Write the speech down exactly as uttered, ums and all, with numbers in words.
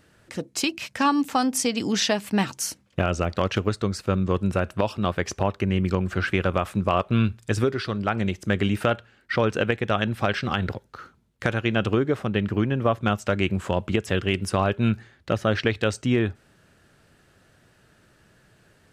Kritik kam von C D U-Chef Merz. Er sagt, deutsche Rüstungsfirmen würden seit Wochen auf Exportgenehmigungen für schwere Waffen warten. Es würde schon lange nichts mehr geliefert. Scholz erwecke da einen falschen Eindruck. Katharina Dröge von den Grünen warf Merz dagegen vor, Bierzeltreden zu halten. Das sei schlechter Stil.